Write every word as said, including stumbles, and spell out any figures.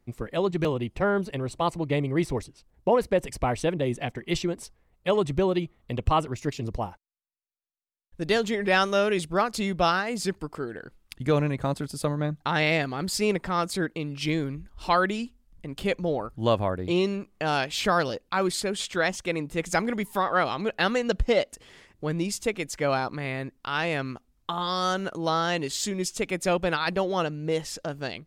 for eligibility, terms, and responsible gaming resources. Bonus bets expire seven days after issuance. Eligibility and deposit restrictions apply. The Dale Junior Download is brought to you by ZipRecruiter. You going to any concerts this summer, man? I am. I'm seeing a concert in June. Hardy and Kip Moore. Love Hardy. In uh, Charlotte. I was so stressed getting the tickets. I'm going to be front row. I'm, I'm in the pit. When these tickets go out, man, I am online as soon as tickets open. I don't want to miss a thing.